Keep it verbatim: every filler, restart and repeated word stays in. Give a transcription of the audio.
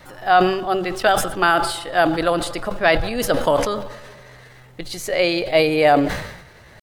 Um, on the twelfth of March, um, we launched the Copyright User Portal, which is a, a um,